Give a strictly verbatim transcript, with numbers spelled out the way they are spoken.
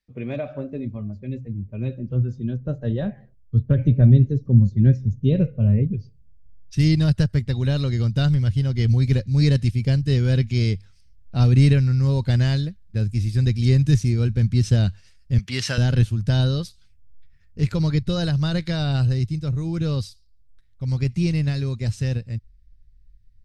tu primera fuente de información es el Internet. Entonces, si no estás allá, pues prácticamente es como si no existieras para ellos. Sí, no, está espectacular lo que contabas. Me imagino que es muy, muy gratificante de ver que abrieron un nuevo canal de adquisición de clientes y de golpe empieza, empieza a dar resultados. Es como que todas las marcas de distintos rubros como que tienen algo que hacer en